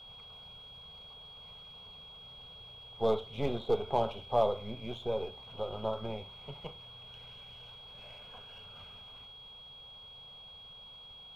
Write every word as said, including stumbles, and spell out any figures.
Well, Jesus said to Pontius Pilate, you, you said it, not me.